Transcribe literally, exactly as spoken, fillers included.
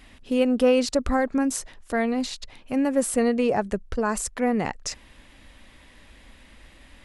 He engaged apartments furnished in the vicinity of the Place Grenette.